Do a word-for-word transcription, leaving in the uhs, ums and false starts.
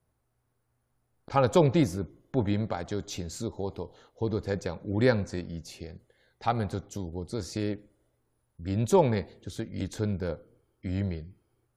他的众弟子不明白，就请示佛陀，佛陀才讲无量劫以前，他们就嘱咐这些民众呢，就是愚蠢的渔民，